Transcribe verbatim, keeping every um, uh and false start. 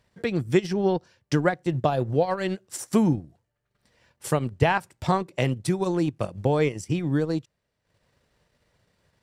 visual directed by Warren Fu from Daft Punk and Dua Lipa. Boy, is he really...